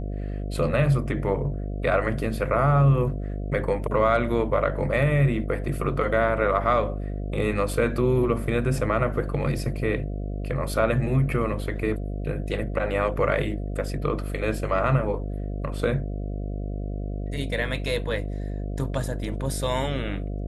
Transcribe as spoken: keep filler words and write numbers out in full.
son esos, tipo, quedarme aquí encerrado, me compro algo para comer y pues disfruto acá relajado. Y no sé, tú los fines de semana, pues como dices que, que no sales mucho, no sé qué tienes planeado por ahí casi todos tus fines de semana o no sé. Sí, créeme que pues tus pasatiempos son